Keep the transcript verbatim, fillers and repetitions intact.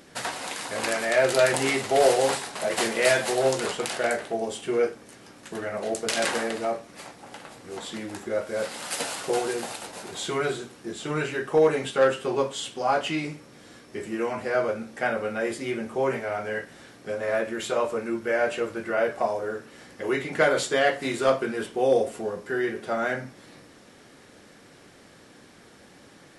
And then as I need bowls, I can add bowls or subtract bowls to it. We're going to open that bag up. You'll see we've got that coated. As soon as, as soon as your coating starts to look splotchy, if you don't have a kind of a nice even coating on there, then add yourself a new batch of the dry powder. And we can kind of stack these up in this bowl for a period of time.